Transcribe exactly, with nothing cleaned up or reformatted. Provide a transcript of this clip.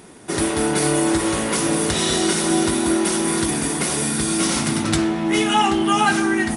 The old order is